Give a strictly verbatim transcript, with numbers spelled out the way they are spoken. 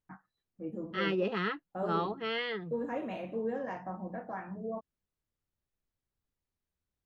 Thì thường à vậy hả? Ừ, ngộ ha. Tôi thấy mẹ tôi là toàn hồi đó toàn mua